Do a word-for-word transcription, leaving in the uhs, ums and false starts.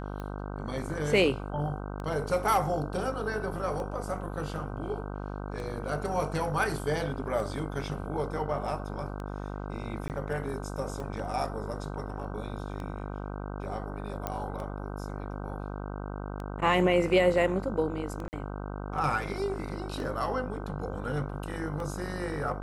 Mas é. Sei. Bom, já tava voltando, né? Eu falei, ah, vamos passar pro Caxambu. É, lá tem um hotel mais velho do Brasil, Caxambu, hotel barato lá. E fica perto da estação de águas, lá que você pode tomar banhos de, de água mineral lá, pode ser muito bom. Ai, mas viajar é muito bom mesmo, né? Ah, em, em geral é muito bom, né? Porque você